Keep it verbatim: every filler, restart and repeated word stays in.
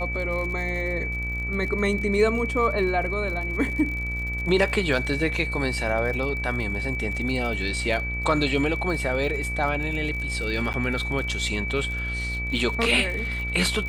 pero me, me, me intimida mucho el largo del anime. Mira que yo antes de que comenzara a verlo también me sentía intimidado. Yo decía, cuando yo me lo comencé a ver estaban en el episodio más o menos como ochocientos y yo, ¿qué? Okay. Esto